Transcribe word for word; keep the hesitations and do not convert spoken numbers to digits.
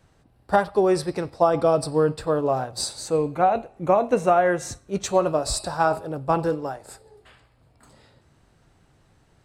Practical ways we can apply God's word to our lives. So God, God desires each one of us to have an abundant life.